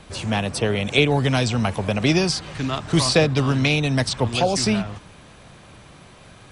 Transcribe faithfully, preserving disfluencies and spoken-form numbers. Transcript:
Humanitarian aid organizer Michael Benavides, who said the Remain in Mexico policy